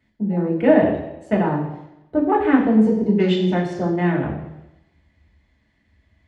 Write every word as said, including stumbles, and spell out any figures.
Very good, said I. But what happens if the divisions are still narrow?